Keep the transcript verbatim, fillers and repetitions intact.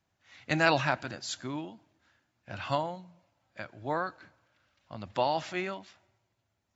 And that'll happen at school, at home, at work, on the ball field.